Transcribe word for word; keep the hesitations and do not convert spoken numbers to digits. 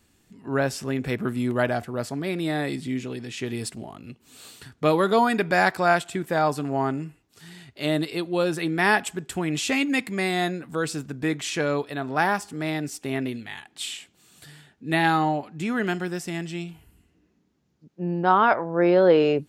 wrestling pay-per-view right after WrestleMania is usually the shittiest one. But we're going to Backlash two thousand one, and it was a match between Shane McMahon versus The Big Show in a last man standing match. Now, do you remember this, Angie? Not really,